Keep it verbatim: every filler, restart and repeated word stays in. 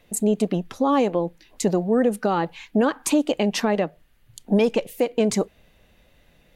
need to be pliable to the Word of God, not take it and try to make it fit into